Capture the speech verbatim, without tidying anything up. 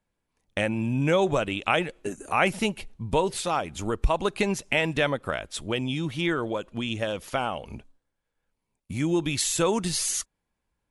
And nobody, I, I think both sides, Republicans and Democrats, when you hear what we have found, you will be so dis-